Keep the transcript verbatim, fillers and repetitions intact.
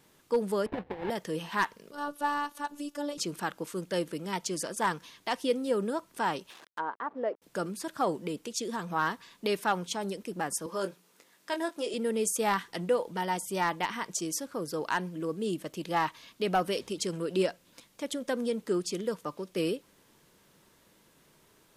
Cùng với thực tế là thời hạn và phạm vi các lệnh trừng phạt của phương Tây với Nga chưa rõ ràng đã khiến nhiều nước phải uh, áp lệnh cấm xuất khẩu để tích trữ hàng hóa, đề phòng cho những kịch bản xấu hơn. Các nước như Indonesia, Ấn Độ, Malaysia đã hạn chế xuất khẩu dầu ăn, lúa mì và thịt gà để bảo vệ thị trường nội địa. Theo Trung tâm Nghiên cứu Chiến lược và Quốc tế,